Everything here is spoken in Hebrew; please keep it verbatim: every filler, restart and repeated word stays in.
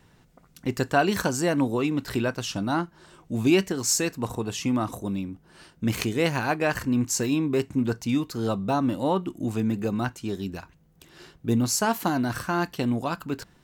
את התהליך הזה אנו רואים מתחילת השנה, וביתר שאת בחודשים האחרונים. מחירי האג"ח נמצאים בתנודתיות רבה מאוד ובמגמת ירידה. בנוסף, ההנחה כי אנו רק בת...